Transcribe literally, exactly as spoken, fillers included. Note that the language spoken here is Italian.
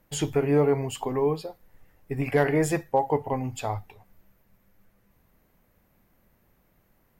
superiore muscolosa ed il garrese poco pronunciato.